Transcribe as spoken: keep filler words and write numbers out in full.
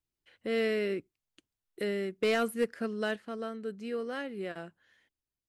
Ee, e, Beyaz yakalılar falan da diyorlar ya.